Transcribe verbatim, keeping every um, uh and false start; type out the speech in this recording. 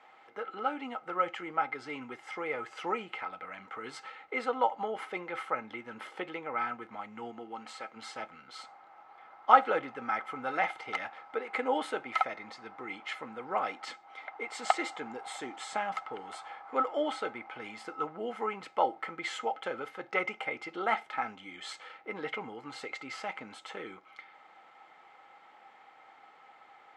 that loading up the rotary magazine with three oh three caliber Emperors is a lot more finger-friendly than fiddling around with my normal one seventy-sevens. I've loaded the mag from the left here, but it can also be fed into the breech from the right. It's a system that suits southpaws, who will also be pleased that the Wolverine's bolt can be swapped over for dedicated left-hand use in little more than sixty seconds too.